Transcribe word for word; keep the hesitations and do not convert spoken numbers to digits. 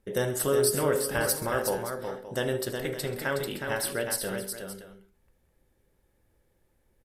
It then flows north past Marble, then into Picton County past Redstone.